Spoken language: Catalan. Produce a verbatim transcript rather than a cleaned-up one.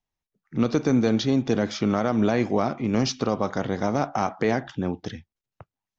No té tendència a interaccionar amb l'aigua i no es troba carregada a pH neutre.